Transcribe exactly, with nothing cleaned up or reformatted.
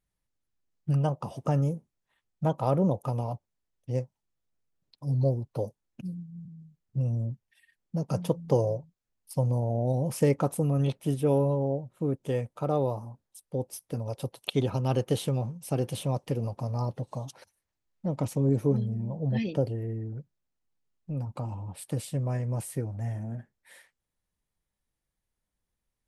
なんか他になんかあるのかなって思うと、うん、うん、なんうかちょっと、ん、その生活の日常風景からはスポーツってのがちょっと切り離れてしま、されてしまってるのかなとか、なんかそういうふうにうん、思はい。ったり、なんかしてしまいますよね。